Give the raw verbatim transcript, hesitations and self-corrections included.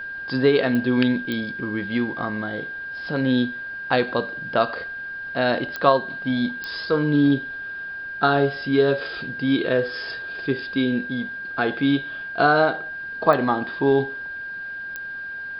Today I'm doing a review on my Sony iPod dock. Uh, it's called the Sony I C F D S fifteen E I P. Uh, quite a mouthful.